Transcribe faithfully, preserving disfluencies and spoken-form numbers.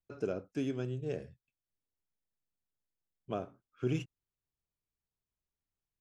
だったらあっという間にね、まあ、フリ